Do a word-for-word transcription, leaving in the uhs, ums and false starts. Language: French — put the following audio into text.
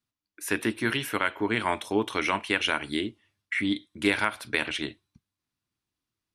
Cette écurie fera courir entre autres Jean-Pierre Jarier, puis Gerhard Berger.